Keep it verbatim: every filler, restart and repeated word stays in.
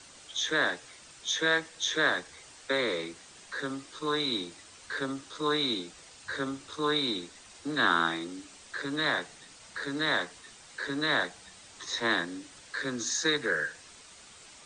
check, check, check. eight, complete, complete, complete. nine, connect, connect, connect. ten, consider.